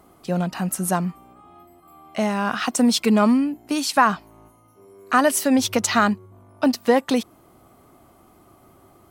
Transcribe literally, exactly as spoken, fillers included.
Jonathan zusammen. Er hatte mich genommen, wie ich war. Alles für mich getan und wirklich